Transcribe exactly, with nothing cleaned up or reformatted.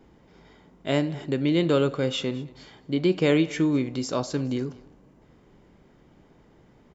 and the million dollar question did they carry through with this awesome deal